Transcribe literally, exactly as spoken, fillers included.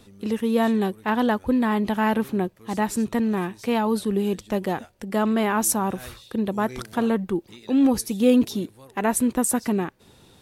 ilriyalnak agla kunna andagarifnak adasantanna kay awzulu hedtaga tgamay asaruf kinda bat qalladdu ummo stigenki adasanta sakana